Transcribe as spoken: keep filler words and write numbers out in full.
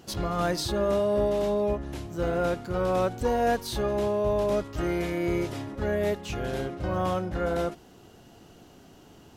My soul, the God that sought thee, Richard Wanderer.